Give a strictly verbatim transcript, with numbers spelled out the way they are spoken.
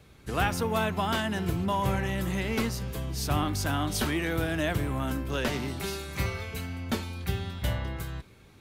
Glass of white wine in the morning haze. The song sounds sweeter when everyone plays.